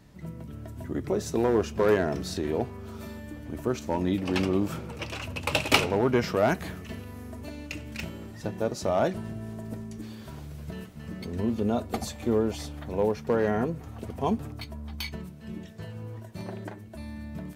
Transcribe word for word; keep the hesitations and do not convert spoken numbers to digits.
To replace the lower spray arm seal, we first of all need to remove the lower dish rack. Set that aside. Remove the nut that secures the lower spray arm of the pump.